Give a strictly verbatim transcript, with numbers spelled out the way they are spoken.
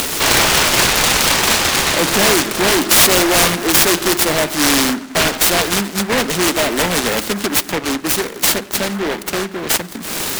Okay, great. So um, it's so good to have you back. So you, you weren't here that long ago. I think it was probably, was it September, October or something?